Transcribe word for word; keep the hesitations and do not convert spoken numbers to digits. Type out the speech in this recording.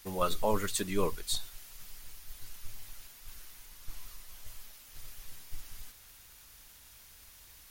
and was ordered to deorbit.